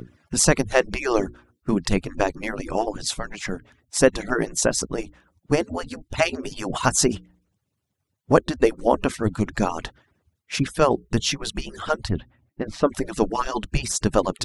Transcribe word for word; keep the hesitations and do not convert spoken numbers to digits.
The second-hand dealer, who had taken back nearly all his furniture, said to her incessantly, "When will you pay me, you hussy?" What did they want of her, good God? She felt that she was being hunted, and something of the wild beast developed